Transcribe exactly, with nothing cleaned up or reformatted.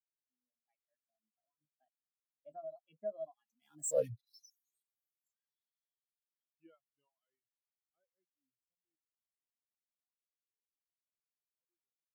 It's a little, it feels a little odd to me, honestly. Yeah, no, I, I agree.